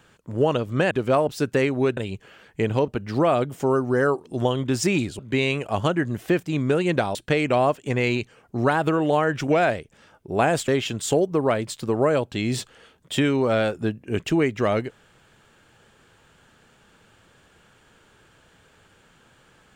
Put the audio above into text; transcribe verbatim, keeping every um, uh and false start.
One of many develops that they would in hope of a drug for a rare lung disease, being one hundred fifty million dollars paid off in a rather large way. Last Nation sold the rights to the royalties to uh, the uh, to a drug